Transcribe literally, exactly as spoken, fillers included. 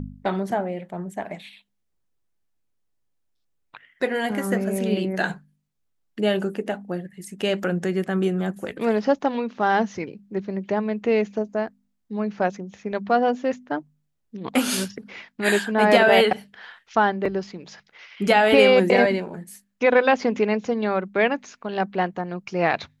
Vamos a ver, vamos a ver. Pero una que A esté ver. facilita, de algo que te acuerdes y que de pronto yo también me acuerde. Bueno, esa está muy fácil. Definitivamente esta está muy fácil. Si no pasas esta, no, no sé. No eres una Ya verdadera ver, fan de los Simpson. ya ¿Qué, veremos, ya veremos. qué relación tiene el señor Burns con la planta nuclear?